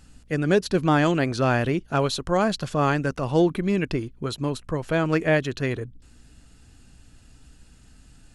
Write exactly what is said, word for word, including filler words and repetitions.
In the midst of my own anxiety, I was surprised to find that the whole community was most profoundly agitated.